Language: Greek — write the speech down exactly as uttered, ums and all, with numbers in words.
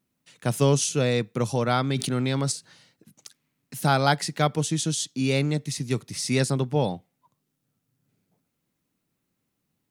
καθώς ε, προχωράμε, η κοινωνία μας θα αλλάξει κάπως ίσως η έννοια της ιδιοκτησίας, να το πω.